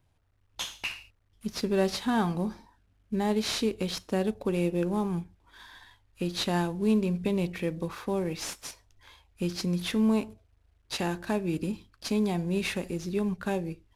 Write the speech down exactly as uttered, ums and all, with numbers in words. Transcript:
Ekibira kihango narishi ekitarikureeberwamu ekya Wind Impenetrable Forest. Eki nikimwe kyakabiri ky'enyamaishwa eziri omu kabi